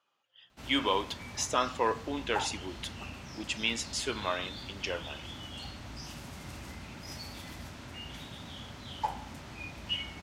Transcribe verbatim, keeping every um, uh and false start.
U-boat stands for Unterseeboot, which means submarine in German.